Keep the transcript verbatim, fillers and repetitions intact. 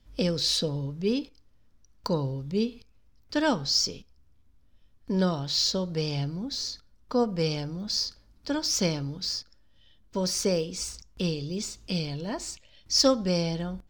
Eu soube, coube, trouxe. Nós soubemos, coubemos, trouxemos. Vocês, eles, elas souberam,